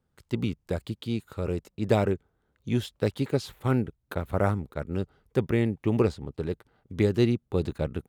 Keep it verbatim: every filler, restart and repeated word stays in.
طِبی تحقیقی خیرٲتی ادارٕ یُس تحقیقس فنڈ فراہم کرنہٕ تہٕ برین ٹیومرس مُتعلق بیدٲری پٲدٕ کرنہٕ